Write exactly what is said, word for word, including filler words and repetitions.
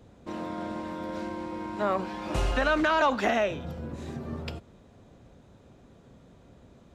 No. Then I'm not okay.